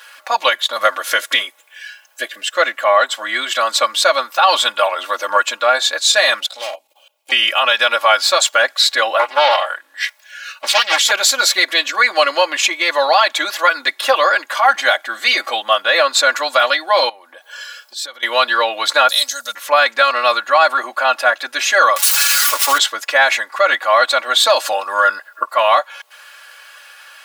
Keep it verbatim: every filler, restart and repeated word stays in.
Publix, November fifteenth. Victims' credit cards were used on some seven thousand dollars worth of merchandise at Sam's Club. The unidentified suspect still at large. A senior citizen escaped injury when a woman she gave a ride to threatened to kill her and carjacked her vehicle Monday on Central Valley Road. The seventy-one-year-old was not injured but flagged down another driver who contacted the sheriff. Her purse with cash and credit cards and her cell phone were in her car.